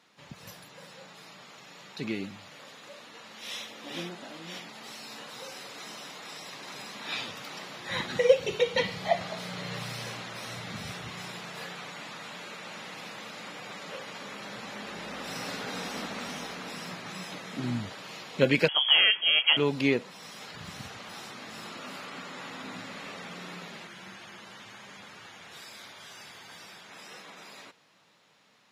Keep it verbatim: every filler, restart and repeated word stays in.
Sige. mm. Gabi ka lugit.